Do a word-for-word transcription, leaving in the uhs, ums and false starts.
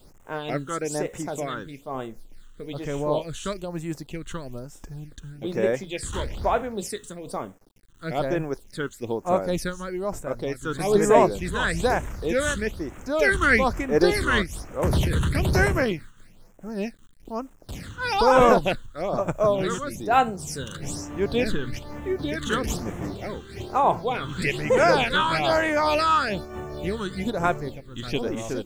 And I've got an M P five. Has an M P five. But we okay, just well, a shotgun was used to kill traumas. We okay. literally just swapped. But I've been with Sips the whole time. Okay. I've been with Terps the whole time. Okay, so it might be Ross then. Okay, so how is Ross? He's there. He's there. It's Smithy. Do me. Fucking do me. Oh shit! Come do me. Come here. Come on. Oh, oh, oh, oh it's dancers. You did him. You did him. Oh, oh, wow. Did me. Yeah, no, I'm very alive. You, you could have had me a couple of you times. You should have.